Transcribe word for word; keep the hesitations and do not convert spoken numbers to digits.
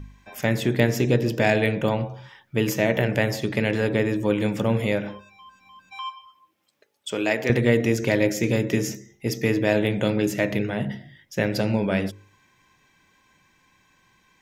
Friends, you can see that this bell ringtone will set, and friends, you can adjust guys this volume from here. So like that guys, this Galaxy guys, this space bell ringtone will set in my Samsung mobile.